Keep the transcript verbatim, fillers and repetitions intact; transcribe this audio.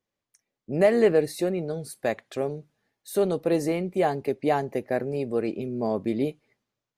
Nelle versioni non Spectrum sono presenti anche piante carnivori immobili